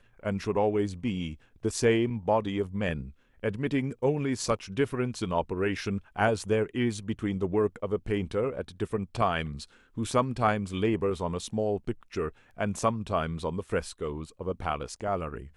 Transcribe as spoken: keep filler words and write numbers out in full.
and should always be, the same body of men, admitting only such difference in operation as there is between the work of a painter at different times, who sometimes labors on a small picture and sometimes on the frescoes of a palace gallery.